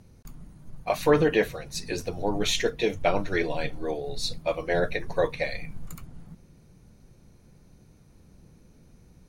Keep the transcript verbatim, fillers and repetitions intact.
A further difference is the more restrictive boundary line rules of American croquet.